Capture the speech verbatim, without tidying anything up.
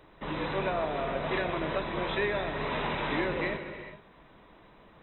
Intentó la tira de manotazo, no llega y veo que